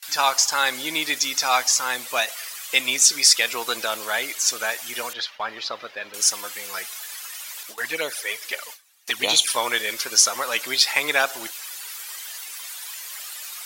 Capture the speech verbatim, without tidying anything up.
detox time, you need a detox time, but it needs to be scheduled and done right so that you don't just find yourself at the end of the summer being like, where did our faith go? Did we yeah. just phone it in for the summer? Like, we just hang it up and we